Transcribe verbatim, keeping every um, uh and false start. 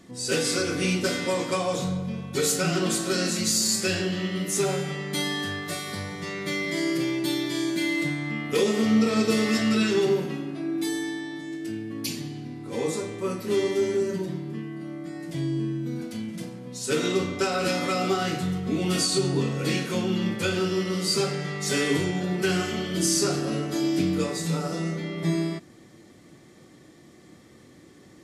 Se è servita a qualcosa questa nostra esistenza, dove andrà, dove andremo, cosa poi troveremo? Se lottare avrà mai una sua ricompensa, se un'ansia ti costa.